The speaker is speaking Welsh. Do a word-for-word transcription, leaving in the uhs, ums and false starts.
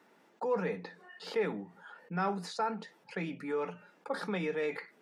Gored, lliw, nawdd sant, rheibiwr, pwllmeurig,